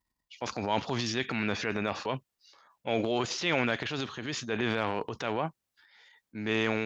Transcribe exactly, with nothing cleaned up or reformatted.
Je pense qu'on va improviser comme on a fait la dernière fois. En gros, si on a quelque chose de prévu, c'est d'aller vers Ottawa, mais on